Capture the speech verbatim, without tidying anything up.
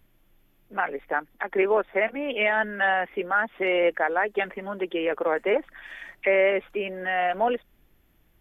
Μάλιστα. Ακριβώς, Έμι. Εάν ε, θυμάσαι καλά και αν θυμούνται και οι ακροατές, ε, στην, ε, μόλις